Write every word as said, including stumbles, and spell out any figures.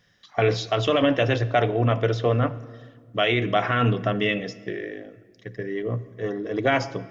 Al, al solamente hacerse cargo una persona, va a ir bajando también, este, ¿qué te digo? El, el gasto.